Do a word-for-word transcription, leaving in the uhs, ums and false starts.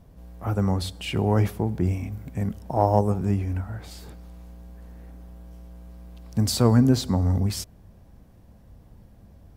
are the most joyful being in all of the universe. And so in this moment, we